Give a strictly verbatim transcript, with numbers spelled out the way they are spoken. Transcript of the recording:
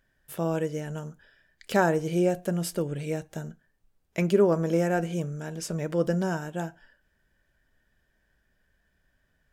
Far igenom kargheten och storheten, en gråmelerad himmel som är både nära